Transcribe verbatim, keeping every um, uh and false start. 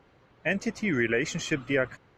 Entity-Relationship-Diagramm